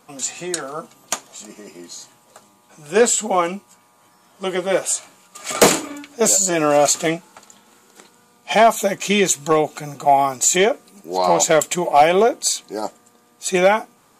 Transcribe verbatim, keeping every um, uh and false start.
ones here. Jeez. This one, look at this. This yeah. is interesting. Half that key is broken, gone. See it? Wow. It's supposed to have two eyelets. Yeah. See that?